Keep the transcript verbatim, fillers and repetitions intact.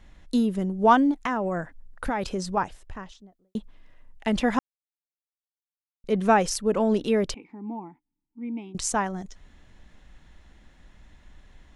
"Even one hour," cried his wife passionately, and her husband, advice would only irritate her more, remained silent.